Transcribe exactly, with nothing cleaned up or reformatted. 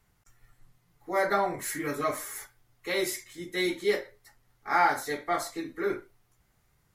Quoi donc, philosophe? Qu'est-ce qui t'inquiète? Ah! c'est parce qu'il pleut.